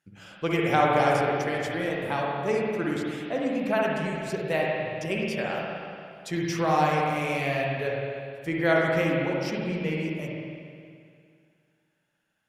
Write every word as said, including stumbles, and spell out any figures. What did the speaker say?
Look at how guys that are transfer in, how they produce. And you can kind of use that data to try and figure out, okay, what should we maybe